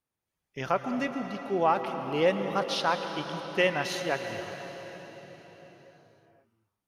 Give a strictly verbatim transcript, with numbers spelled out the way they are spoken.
Erakunde publikoak lehen urratsak egiten hasiak dira.